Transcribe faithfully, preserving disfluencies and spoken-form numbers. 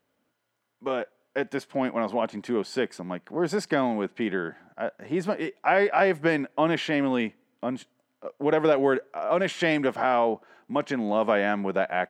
But at this point, when I was watching two oh six, I'm like, where's this going with Peter? I, he's my, I, I have been unashamedly, un, whatever that word, unashamed of how much in love I am with that actor.